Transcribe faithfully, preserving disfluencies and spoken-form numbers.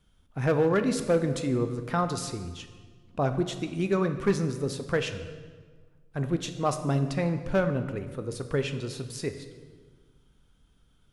I have already spoken to you of the counter-siege, by which the ego imprisons the suppression, and which it must maintain permanently for the suppression to subsist.